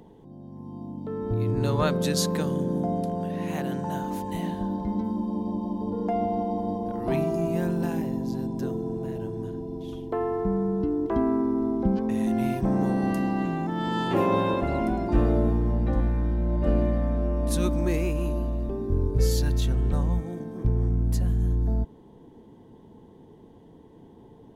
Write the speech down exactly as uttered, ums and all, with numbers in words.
You know I've just gone, had enough now. I realize it don't matter much anymore. Took me such a long